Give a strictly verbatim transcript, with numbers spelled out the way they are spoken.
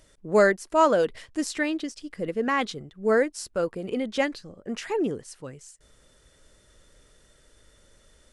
Words followed, the strangest he could have imagined, words spoken in a gentle and tremulous voice.